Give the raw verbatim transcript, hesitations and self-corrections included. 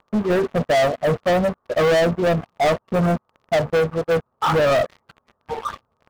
Two years ago, a famous Arabian alchemist had visited Europe.